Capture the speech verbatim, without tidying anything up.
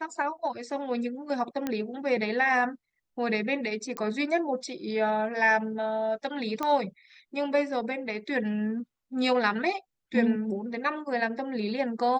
các xã hội, xong rồi những người học tâm lý cũng về đấy làm. Hồi đấy bên đấy chỉ có duy nhất một chị ờ, làm ờ, tâm lý thôi, nhưng bây giờ bên đấy tuyển nhiều lắm ấy, Ừ. tuyển bốn đến năm người làm tâm lý liền cơ.